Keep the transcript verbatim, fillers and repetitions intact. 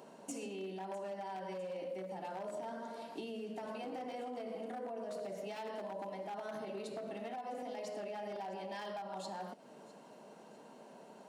y la bóveda de, de Zaragoza, y también tener un, un recuerdo especial, como comentaba Ángel Luis, por primera vez en la historia de la Bienal vamos a hacer